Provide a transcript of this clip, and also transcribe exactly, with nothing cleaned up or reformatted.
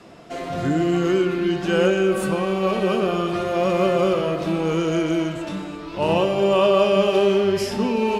Bir cefadır aşuka